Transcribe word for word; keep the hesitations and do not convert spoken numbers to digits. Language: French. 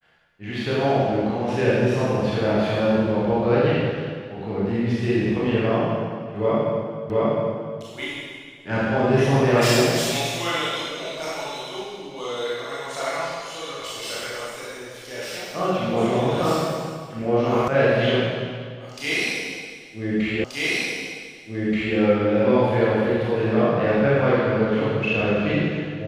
Et justement, on peut commencer à descendre sur la, sur la route en Bourgogne pour qu'on- déguster les premiers vins, tu vois. Oui. Et après, on descend vers Et Lyon. si on pouvait le tout monter en auto ou euh, comment on s'arrange pour ça, là, parce que je savais pas fait d'identification Non, tu me rejoins en train, hein. Tu me rejoins après à Dijon. OK. Oui, et puis, OK. oui, et puis euh, là-bas, on fait, on fait le tour des vins. Et après, moi, avec ma voiture, comme je t'avais pris,